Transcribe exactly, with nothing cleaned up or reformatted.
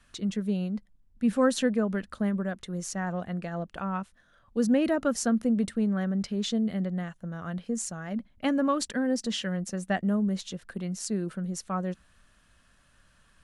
intervened, before Sir Gilbert clambered up to his saddle and galloped off, was made up of something between lamentation and anathema on his side, and the most earnest assurances that no mischief could ensue from his father's